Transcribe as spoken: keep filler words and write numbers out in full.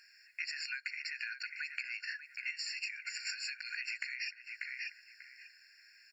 It is located at the Wingate Institute for Physical Education.